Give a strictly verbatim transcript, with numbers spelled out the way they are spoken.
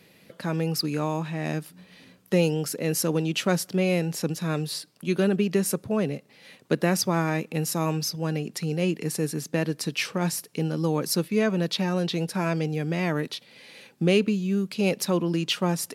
Comings, we all have things. And so when you trust man, sometimes you're going to be disappointed. But that's why in Psalms one eighteen eight, it says it's better to trust in the Lord. So if you're having a challenging time in your marriage, maybe you can't totally trust